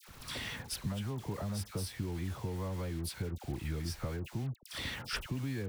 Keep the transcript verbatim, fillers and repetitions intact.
S manželkou Anastásiou vychovávajú dcerku Jelisavetu, študuje